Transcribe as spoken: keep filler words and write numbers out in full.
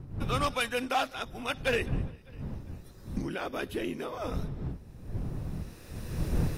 Dono pendentata aku mati. Mula baca ini wah.